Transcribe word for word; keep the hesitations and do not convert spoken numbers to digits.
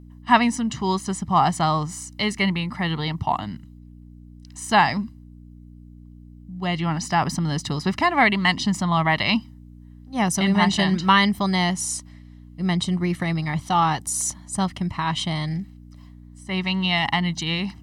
having some tools to support ourselves is going to be incredibly important. So, where do you want to start with some of those tools? We've kind of already mentioned some already. Yeah, so we mentioned mindfulness, we mentioned reframing our thoughts, self-compassion. Saving your energy.